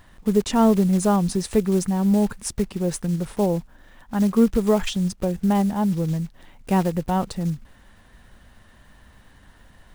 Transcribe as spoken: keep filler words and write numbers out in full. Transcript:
With a child in his arms, his figure was now more conspicuous than before, and a group of Russians, both men and women, gathered about him.